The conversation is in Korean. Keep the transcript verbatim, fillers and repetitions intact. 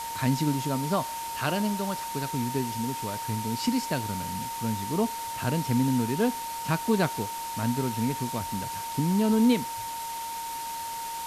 간식을 주시면서 다른 행동을 자꾸 자꾸 유도해 주시는 게 좋아요. 그 행동이 싫으시다 그러면요. 그런 식으로 다른 재밌는 놀이를 자꾸 자꾸 만들어 주는 게 좋을 것 같습니다. 자, 김연우님.